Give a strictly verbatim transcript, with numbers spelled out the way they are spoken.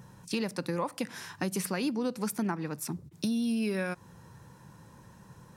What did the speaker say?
теле, в татуировке, эти слои будут восстанавливаться. И